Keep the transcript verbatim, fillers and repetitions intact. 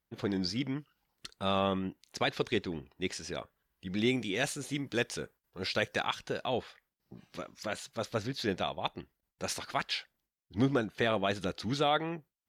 von den sieben ähm, Zweitvertretungen nächstes Jahr. Die belegen die ersten sieben Plätze und dann steigt der achte auf. Was, was, was willst du denn da erwarten? Das ist doch Quatsch. Das muss man fairerweise dazu sagen.